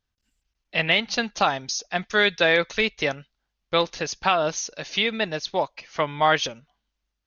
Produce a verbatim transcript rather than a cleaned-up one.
In ancient times, Emperor Diocletian built his palace a few minutes' walk from Marjan.